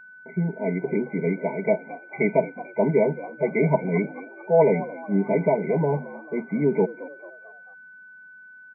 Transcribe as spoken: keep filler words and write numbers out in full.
天涯亦都表示理解嘅。其實咁樣係幾合理，過嚟唔使隔離啊嘛，你只要做。